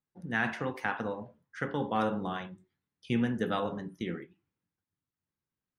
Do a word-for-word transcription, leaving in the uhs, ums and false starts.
Natural capital, triple bottom line, human development theory.